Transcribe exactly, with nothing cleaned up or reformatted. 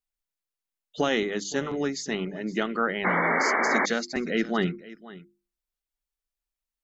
Play is generally seen in younger animals, suggesting a link.